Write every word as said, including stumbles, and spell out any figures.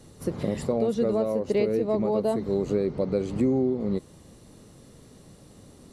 Что он тоже сказал, двадцать третьего года. Уже и по дождю. У них